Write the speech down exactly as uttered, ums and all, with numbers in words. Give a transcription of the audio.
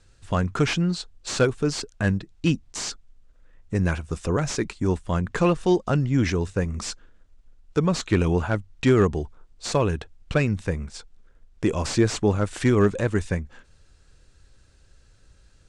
find cushions, sofas and eats. In that of the thoracic, you'll find colourful, unusual things. The muscular will have durable, solid, plain things. The osseous will have fewer of everything.